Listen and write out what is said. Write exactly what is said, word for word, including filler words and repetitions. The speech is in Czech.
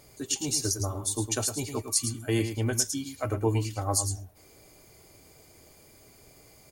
Částečný seznam současných obcí a jejich německých a dobových názvů.